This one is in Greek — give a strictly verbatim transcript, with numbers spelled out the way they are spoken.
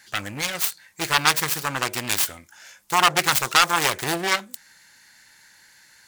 πανδημίας, είχαν άξιωση των μετακινήσεων. Τώρα μπήκαν στο κάδρο η ακρίβεια